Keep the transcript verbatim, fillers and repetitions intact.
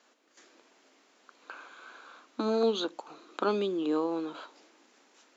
музыку про миньонов